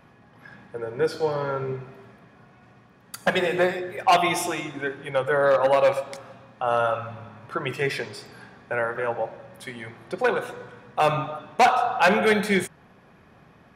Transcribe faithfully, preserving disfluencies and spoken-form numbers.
And then this one, I mean, they, obviously, you know, there are a lot of um, permutations that are available to you to play with. Um, but I'm going to